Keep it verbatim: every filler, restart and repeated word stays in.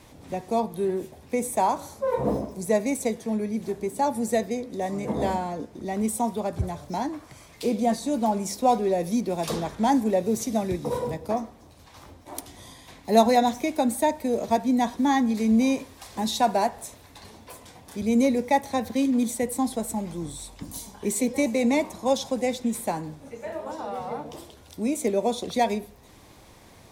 d'accord, de Pessah. Vous avez, celles qui ont le livre de Pessah, vous avez la, la, la naissance de Rabbi Nachman. Et bien sûr, dans l'histoire de la vie de Rabbi Nachman, vous l'avez aussi dans le livre, d'accord? Alors, il y a marqué comme ça que Rabbi Nachman, il est né un Shabbat. Il est né le quatre avril mille sept cent soixante-douze. Et c'était Bémet Rosh Chodesh Nissan. C'est pas le Rosh Chodesh. Oui, c'est le Rosh, j'y arrive.